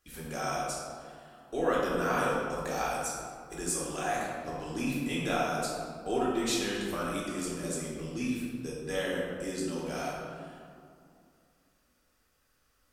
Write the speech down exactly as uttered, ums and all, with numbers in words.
in gods, or a denial of gods. It is a lack of belief in gods. Older dictionaries define atheism as a belief that there is no God.